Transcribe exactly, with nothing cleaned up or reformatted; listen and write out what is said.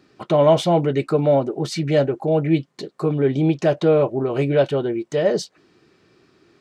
Pourtant, l'ensemble des commandes, aussi bien de conduite comme le limitateur ou le régulateur de vitesse,